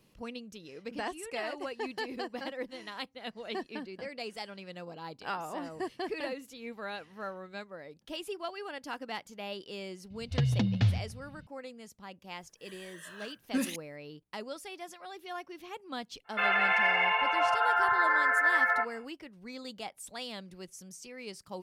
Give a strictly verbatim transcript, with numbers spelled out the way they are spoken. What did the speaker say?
pointing to you because That's you good. know what you do better than I know what you do. There are days I don't even know what I do. Oh. So kudos to you for, uh, for remembering. Casey, what we want to talk about today is winter savings. As we're recording this podcast, it is late February. I will say it doesn't really feel like we've had much of a winter, but there's still a couple of months left where we could really get slammed with some serious cold